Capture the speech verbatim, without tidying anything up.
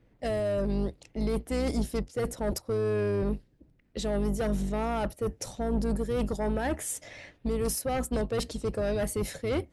Euh, l'été, il fait peut-être entre, euh, j'ai envie de dire vingt à peut-être trente degrés grand max, mais le soir, ça n'empêche qu'il fait quand même assez frais.